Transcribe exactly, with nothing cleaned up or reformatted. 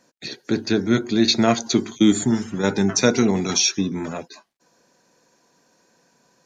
Ich bitte wirklich nachzuprüfen, wer den Zettel unterschrieben hat.